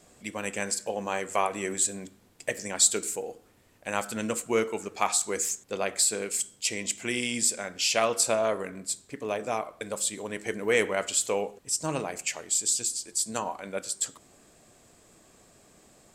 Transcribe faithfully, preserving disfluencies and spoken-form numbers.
he went against all my values and everything I stood for. And I've done enough work over the past with the likes of Change Please and Shelter and people like that, and obviously Only a Pavement Away, where I've just thought, it's not a life choice. It's just, it's not. And I just took